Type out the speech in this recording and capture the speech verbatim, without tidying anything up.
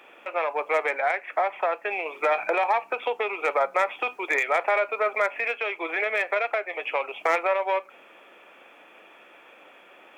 با و بالعکس از ساعت نوزده الی هفت صبح روز بعد مسدود بوده و تردد از مسیر جایگزین محور قدیم چالوس مرزن آباد